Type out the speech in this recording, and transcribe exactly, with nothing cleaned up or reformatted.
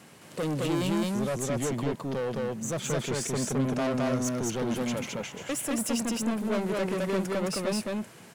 Ten dzień z racji wieku to zawsze jakieś sentymentalne spojrzenie w przeszłość. Jesteś gdzieś na głębi, takie wyjątkowe święto.